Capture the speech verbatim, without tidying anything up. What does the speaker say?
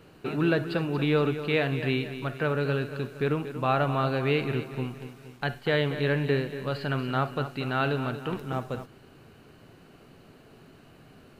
உள்ளச்சம் உடையோருக்கே அன்றி மற்றவர்களுக்கு பெரும் பாரமாகவே இருக்கும். அத்தியாயம் இரண்டு வசனம் நாற்பத்தி நாலு மற்றும் நாற்பத்தி